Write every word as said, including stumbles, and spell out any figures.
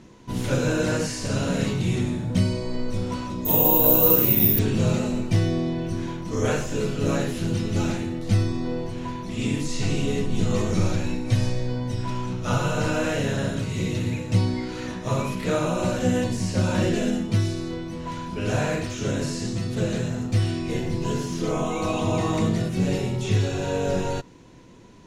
First I knew all you love, breath of life and light, beauty in your eyes. I am here, of God and silence, black dress and veil in the throng of ages.